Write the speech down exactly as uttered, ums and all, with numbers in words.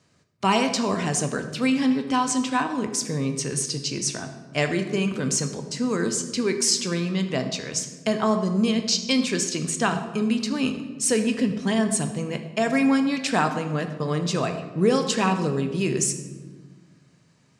Viator has over three hundred thousand travel experiences to choose from. Everything from simple tours to extreme adventures and all the niche, interesting stuff in between. So you can plan something that everyone you're traveling with will enjoy. Real traveler reviews